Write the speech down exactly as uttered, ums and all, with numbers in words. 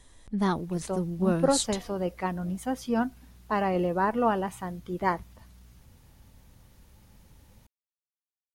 That was the worst. Un proceso de canonización para elevarlo a la santidad.